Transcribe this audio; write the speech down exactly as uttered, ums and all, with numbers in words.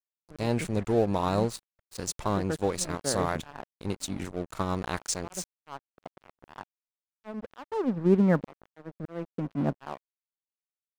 "Stand from the door, Miles," says Pine's voice outside, in its usual calm accents. And as I was reading your book, I was really thinking about